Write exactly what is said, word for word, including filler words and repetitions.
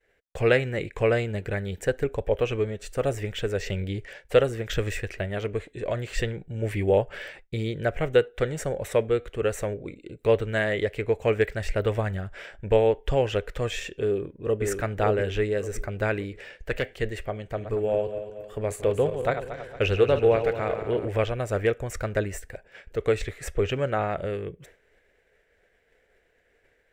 kolejne i kolejne granice tylko po to, żeby mieć coraz większe zasięgi, coraz większe wyświetlenia, żeby o nich się mówiło i naprawdę to nie są osoby, które są godne jakiegokolwiek naśladowania, bo to, że ktoś y, robi skandale, żyje ze skandali, tak jak kiedyś pamiętam było chyba z Dodą, tak? Że Doda była taka uważana za wielką skandalistkę. Tylko jeśli spojrzymy na y,